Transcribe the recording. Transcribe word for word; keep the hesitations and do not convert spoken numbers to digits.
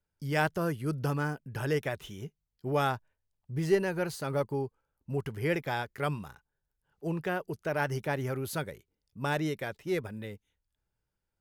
या त युद्धमा ढलेका थिए वा विजयनगरसँगको मुठभेडका क्रममा उनका उत्तराधिकारीहरूसँगै मारिएका थिए भन्ने